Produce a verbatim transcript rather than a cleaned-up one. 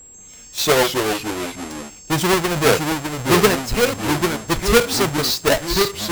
So, here's what we're going to do. We're going to take the tips of the steps